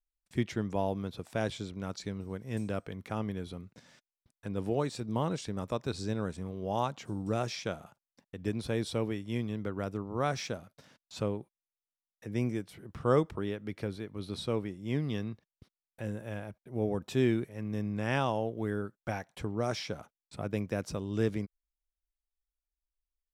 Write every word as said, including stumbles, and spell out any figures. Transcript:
future involvements of fascism, Nazism would end up in communism. And the voice admonished him, I thought this is interesting, watch Russia. It didn't say Soviet Union, but rather Russia. So I think it's appropriate because it was the Soviet Union and uh, World War Two, and then now we're back to Russia. So I think that's a living